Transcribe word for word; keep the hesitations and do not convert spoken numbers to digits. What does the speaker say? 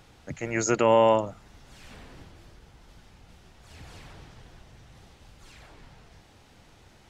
I can use it all.